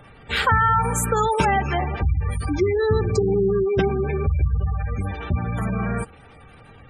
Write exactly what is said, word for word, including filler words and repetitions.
How's the weather? You do.